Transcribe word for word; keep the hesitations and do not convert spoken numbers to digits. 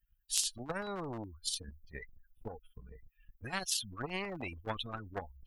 "Slow," said Dick thoughtfully. "That's really what I want.